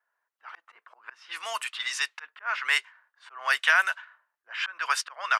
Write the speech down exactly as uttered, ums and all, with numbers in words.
d'arrêter progressivement d'utiliser de tels cages, mais selon Eikan, la chaîne de restaurants n'a